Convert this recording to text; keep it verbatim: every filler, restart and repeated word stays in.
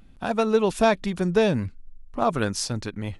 I've a little fact even then. Providence sent it me.